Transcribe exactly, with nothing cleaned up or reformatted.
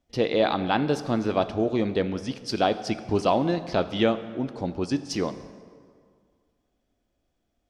er am Landeskonservatorium der Musik zu Leipzig Posaune, Klavier und Komposition.